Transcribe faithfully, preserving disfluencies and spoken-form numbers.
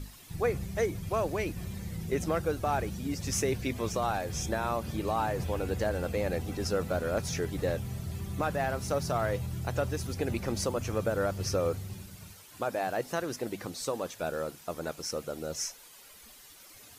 Wait, hey, whoa, wait. It's Marco's body. He used to save people's lives. Now he lies one of the dead and abandoned. He deserved better. That's true, he did. My bad, I'm so sorry. I thought this was going to become so much of a better episode. My bad, I thought it was going to become so much better of an episode than this.